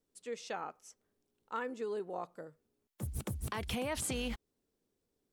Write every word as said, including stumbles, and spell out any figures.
Shots. I'm Julie Walker. At K F C.